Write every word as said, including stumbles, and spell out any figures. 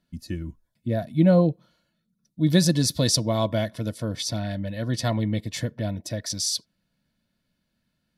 too. Yeah. You know, we visited this place a while back for the first time, and every time we make a trip down to Texas,